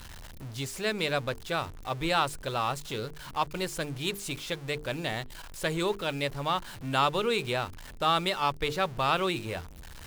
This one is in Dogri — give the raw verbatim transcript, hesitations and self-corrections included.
जिसलै मेरा बच्चा अभ्यास क्लासा च अपने संगीत शिक्षक दे कन्नै सैह्‌योग करने थमां नाबर होई गेआ तां में आपे शा बाह्‌र होई गेआ।